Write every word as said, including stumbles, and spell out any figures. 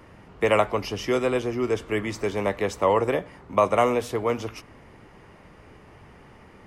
Per a la concessió de les ajudes previstes en aquesta ordre, valdran les següents exclusions.